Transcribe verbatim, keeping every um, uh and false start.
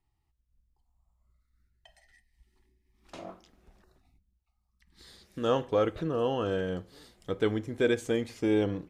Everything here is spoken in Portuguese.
Não, claro que não. É até muito interessante você